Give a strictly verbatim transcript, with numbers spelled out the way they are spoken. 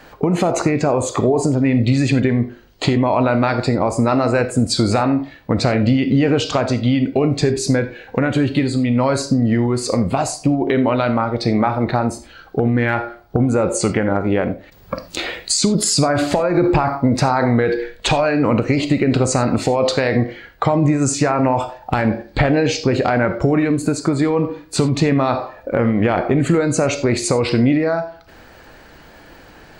und Vertreter aus Großunternehmen, die sich mit dem Thema Online-Marketing auseinandersetzen, zusammen und teilen die ihre Strategien und Tipps mit. Und natürlich geht es um die neuesten News und was du im Online-Marketing machen kannst, um mehr Umsatz zu generieren. Zu zwei vollgepackten Tagen mit tollen und richtig interessanten Vorträgen kommt dieses Jahr noch ein Panel, sprich eine Podiumsdiskussion zum Thema ähm, ja, Influencer, sprich Social Media.